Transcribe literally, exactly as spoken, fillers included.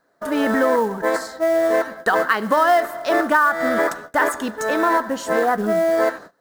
wie Blut. Doch ein Wolf im Garten, das gibt immer Beschwerden.